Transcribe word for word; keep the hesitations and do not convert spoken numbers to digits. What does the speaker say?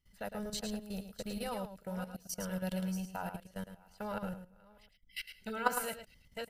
flaconcini piccoli. Io ho pure una passione per le mini size. Diciamo, le nostre